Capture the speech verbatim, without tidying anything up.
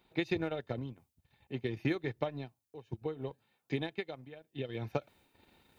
que ese no era el camino y que decidió que España o su pueblo tenía que cambiar y avanzar,